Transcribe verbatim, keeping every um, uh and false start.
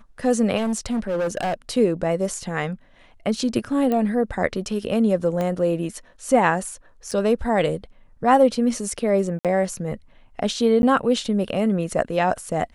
Cousin Anne's temper was up, too, by this time, and she declined on her part to take any of the landlady's sass, so they parted, rather to Missus Carey's embarrassment, as she did not wish to make enemies at the outset,